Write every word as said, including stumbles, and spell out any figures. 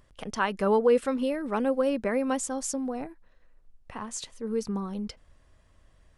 Can't I go away from here, run away, bury myself somewhere? Passed through his mind.